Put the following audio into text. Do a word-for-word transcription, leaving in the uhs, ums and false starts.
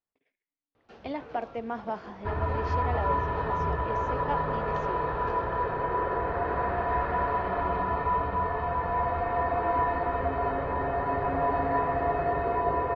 En las partes más bajas de la cordillera la vegetación es seca y desigual.